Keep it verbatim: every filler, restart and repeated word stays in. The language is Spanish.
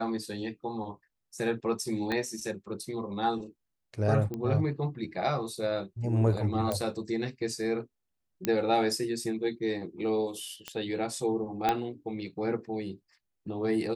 mi sueño es como ser el próximo Messi, ser el próximo Ronaldo. Pero el Claro, fútbol es claro. muy complicado, o sea, Es muy hermano, o complicado. sea, tú tienes que ser, de verdad, a veces yo siento que los, o sea, yo era sobrehumano con mi cuerpo y no veía,